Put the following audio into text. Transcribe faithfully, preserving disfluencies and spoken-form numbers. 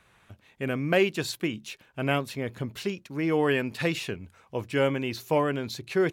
in a major speech announcing a complete reorientation of Germany's foreign and security